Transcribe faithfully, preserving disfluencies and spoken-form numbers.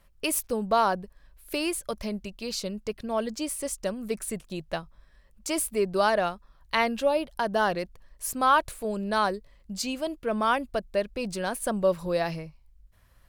ਇਸ ਤੋਂ ਬਾਅਦ ਫੇਸ ਔਥੈਂਟੀਕੇਸ਼ਨ ਟੈਕਨੋਲੋਜੀ ਸਿਸਟਮ ਵਿਕਸਿਤ ਕੀਤਾ, ਜਿਸ ਦੇ ਦੁਆਰਾ ਐਂਡਰੋਇਡ ਅਧਾਰਿਤ ਸਮਾਰਟ ਫੋਨ ਨਾਲ ਜੀਵਨ ਪ੍ਰਮਾਣ ਪੱਤਰ ਭੇਜਣਾ ਸੰਭਵ ਹੋਇਆ ਹੈ।